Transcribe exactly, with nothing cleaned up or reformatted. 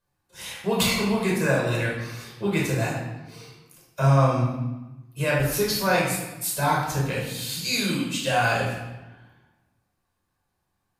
We'll get, we'll get to that later. We'll get to that. Um, yeah, but Six Flags stock took a huge dive.